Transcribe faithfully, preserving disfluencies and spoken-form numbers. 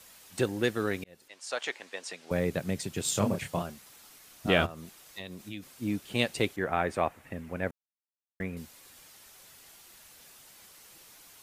delivering it in such a convincing way that makes it just so much fun. Yeah. Um, and you you can't take your eyes off of him whenever.